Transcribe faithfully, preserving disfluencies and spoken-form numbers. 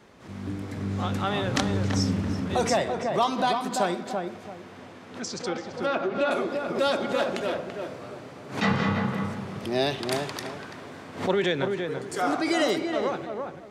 I, I mean, I mean, it's... it's okay, okay, run back run the back tape. tape. Let's just do it. Let's do it. No, no, no, no, no, no. Yeah, yeah. What are we doing then? What are we doing then? From the beginning. Oh, right, oh, right.